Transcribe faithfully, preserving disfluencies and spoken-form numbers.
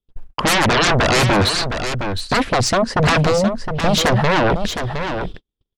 Cry beyond the others. If he sings about them, he shall have it.